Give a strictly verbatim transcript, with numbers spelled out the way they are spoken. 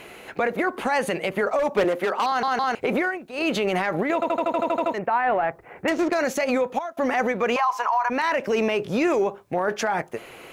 But if you're present, if you're open, if you're on, on, on, if you're engaging and have real dialect, this is going to set you apart from everybody else and automatically make you more attractive.